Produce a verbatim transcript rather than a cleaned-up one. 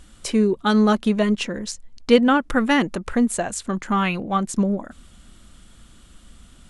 two unlucky ventures did not prevent the princess from trying once more.